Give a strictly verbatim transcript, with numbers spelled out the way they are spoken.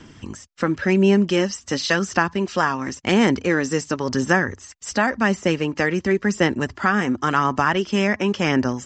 From premium gifts to show-stopping flowers and irresistible desserts, start by saving thirty-three percent with Prime on all body care and candles.